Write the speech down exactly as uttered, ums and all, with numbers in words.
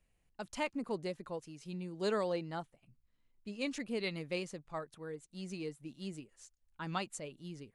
Of technical difficulties, he knew literally nothing. The intricate and evasive parts were as easy as the easiest. I might say easier.